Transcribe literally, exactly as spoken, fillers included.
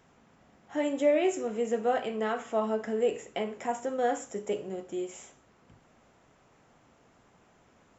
her injuries were visible enough for her colleagues and customers to take notice